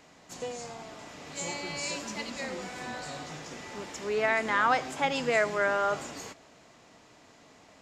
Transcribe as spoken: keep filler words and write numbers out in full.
Yay, Teddy Bear World. We are now at Teddy Bear World.